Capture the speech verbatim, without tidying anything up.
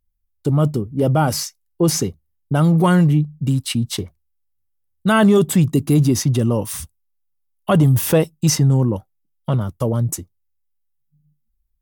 tomato, yabasị, ose na ngwa nri dị iche iche. Naanị otu ite ka eji esi jollof. Ọ dị mfe isi n'ụlọ, ọ na-atọwa ntị.